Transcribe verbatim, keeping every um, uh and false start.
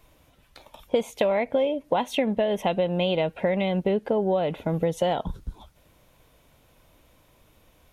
Historically, Western bows have been made of Pernambuco wood from Brazil.